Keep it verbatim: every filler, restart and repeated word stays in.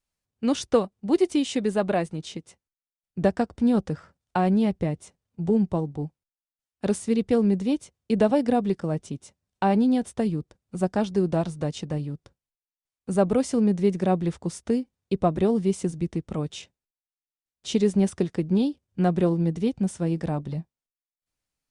Ну что, будете еще безобразничать? Да как пнет их, а они опять, бум по лбу. Рассвирепел медведь и давай грабли колотить, а они не отстают, за каждый удар сдачи дают. Забросил медведь грабли в кусты и побрел весь избитый прочь. Через несколько дней набрел медведь на свои грабли.